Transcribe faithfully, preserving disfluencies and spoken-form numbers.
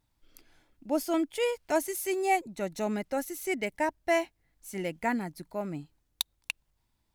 Bosomtwi tɔsisi nye dzɔdzɔme tɔsisi ɖeka pɛ si le Ghana dukɔ me.